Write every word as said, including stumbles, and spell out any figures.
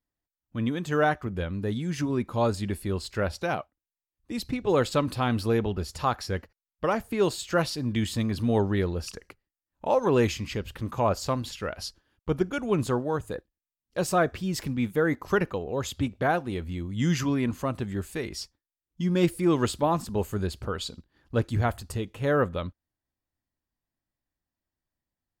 When you interact with them, they usually cause you to feel stressed out. These people are sometimes labeled as toxic, but I feel stress-inducing is more realistic. All relationships can cause some stress, but the good ones are worth it. S I Ps can be very critical or speak badly of you, usually in front of your face. You may feel responsible for this person, like you have to take care of them.